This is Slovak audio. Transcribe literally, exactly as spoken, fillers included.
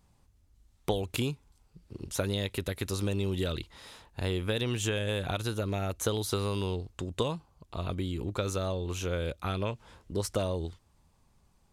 polky sa nejaké takéto zmeny udiali. Hej, verím, že Arteta má celú sezónu túto, aby ukázal, že áno, dostal